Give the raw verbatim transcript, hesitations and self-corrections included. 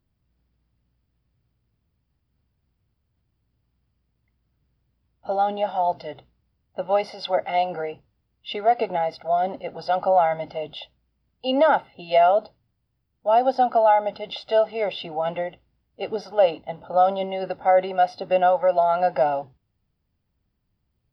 Polonia halted. The voices were angry. She recognized one. It was Uncle Armitage. "Enough!" he yelled. Why was Uncle Armitage still here, she wondered. It was late, and Polonia knew the party must have been over long ago.